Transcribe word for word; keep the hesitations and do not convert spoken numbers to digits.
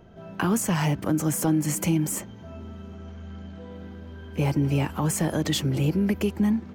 Außerhalb unseres Sonnensystems. Werden wir außerirdischem Leben begegnen?